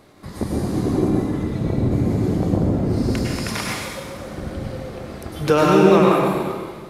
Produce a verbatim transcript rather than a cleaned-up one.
Да ну нахуй.